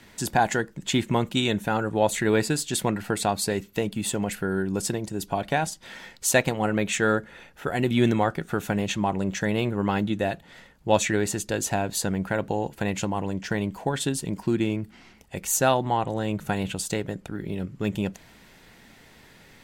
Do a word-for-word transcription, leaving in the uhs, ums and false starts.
This is Patrick, the Chief Monkey and founder of Wall Street Oasis. Just wanted to first off say thank you so much for listening to this podcast. Second, wanted to make sure for any of you in the market for financial modeling training, remind you that Wall Street Oasis does have some incredible financial modeling training courses, including Excel modeling, financial statement through, you know, linking up